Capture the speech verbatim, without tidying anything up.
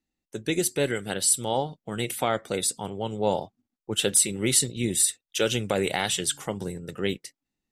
The biggest bedroom had a small, ornate fireplace on one wall, which had seen recent use, judging by the ashes crumbling in the grate.